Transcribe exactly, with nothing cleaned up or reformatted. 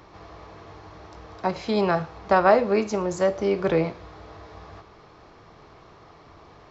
афина давай выйдем из этой игры